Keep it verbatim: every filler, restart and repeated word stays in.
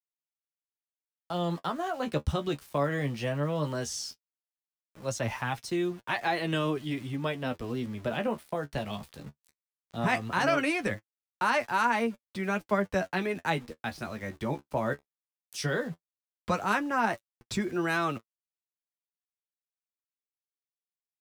Um, I'm not like a public farter in general, unless unless I have to. I I know you you might not believe me, but I don't fart that often. Um, I, I, I don't either. I I do not fart that. I mean, I it's not like I don't fart. Sure, but I'm not tooting around